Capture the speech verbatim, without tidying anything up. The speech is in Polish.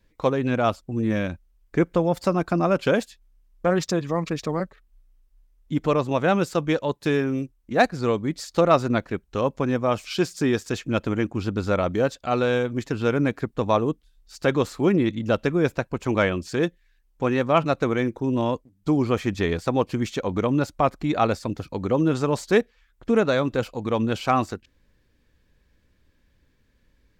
Kolejny raz u mnie Kryptołowca na kanale, cześć. Cześć, cześć wam, cześć Tomek. I porozmawiamy sobie o tym, jak zrobić sto razy na krypto, ponieważ wszyscy jesteśmy na tym rynku, żeby zarabiać, ale myślę, że rynek kryptowalut z tego słynie i dlatego jest tak pociągający, ponieważ na tym rynku no, dużo się dzieje. Są oczywiście ogromne spadki, ale są też ogromne wzrosty, które dają też ogromne szanse.